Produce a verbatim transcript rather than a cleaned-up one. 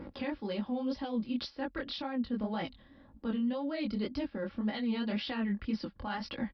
Carefully, Holmes held each separate shard to the light, but in no way did it differ from any other shattered piece of plaster.